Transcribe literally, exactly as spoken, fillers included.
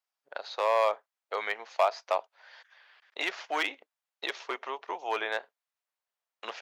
É só eu mesmo faço e tal. E fui, e fui pro, pro vôlei, né? No